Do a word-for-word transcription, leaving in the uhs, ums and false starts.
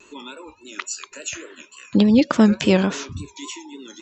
дневник вампиров.